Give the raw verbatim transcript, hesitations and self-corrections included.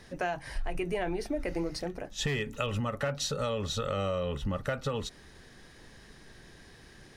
aquest dinamisme que ha tingut sempre. Sí, els mercats els, els mercats els